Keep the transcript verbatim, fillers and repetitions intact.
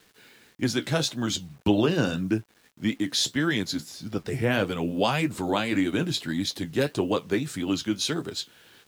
is that customers blend the experiences that they have in a wide variety of industries to get to what they feel is good service.